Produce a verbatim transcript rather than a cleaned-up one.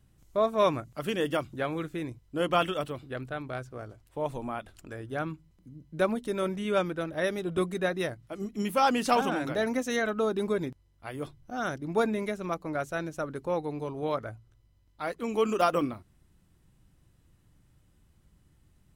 Fofoma afine jam jam wul fini no baldu ato jam tam bas wala fofo maada de jam damucce non diwa mi don ayami do doggida dia mi faami sawto mon ka der ngese yero do di ngoni ayo ah di bonni ngese makko nga sanne sabde kogo ngol woda ay dum gonduda don na